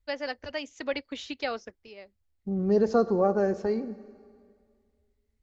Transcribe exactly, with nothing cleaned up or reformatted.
को ऐसा लगता था इससे बड़ी खुशी क्या हो सकती है। मेरे साथ हुआ था ऐसा ही।